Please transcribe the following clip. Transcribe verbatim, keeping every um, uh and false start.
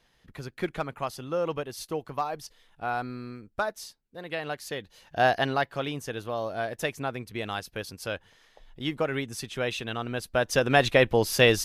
because it could come across a little bit as stalker vibes. Um, but then again, like I said, uh, and like Colleen said as well, uh, it takes nothing to be a nice person. So you've got to read the situation, Anonymous. But uh, the Magic eight Ball says,